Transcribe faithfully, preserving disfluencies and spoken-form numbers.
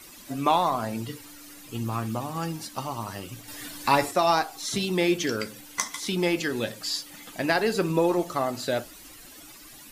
mind, in my mind's eye, I thought C major, C major licks. And that is a modal concept.